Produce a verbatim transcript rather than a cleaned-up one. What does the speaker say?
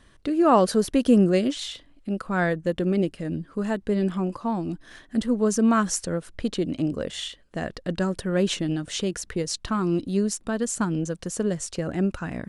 "Do you also speak English?" inquired the Dominican, who had been in Hong Kong, and who was a master of Pidgin English, that adulteration of Shakespeare's tongue used by the sons of the Celestial Empire.